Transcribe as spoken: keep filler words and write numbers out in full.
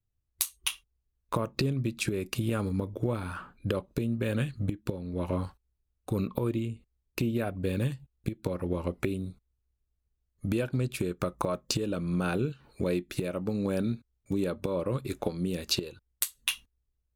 Kot tyen bicwe ki yamo magwar dok piny bene bipong woko kun odi ki yat bene bipoto woko piny. Biyak me cwe pa kot tye lamal wa i pyera bungwen wi aboro i kom mia acel.